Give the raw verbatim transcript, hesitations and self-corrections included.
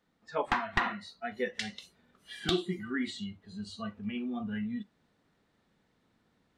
Tell for my hands, I get like filthy greasy because it's like the main one that I use.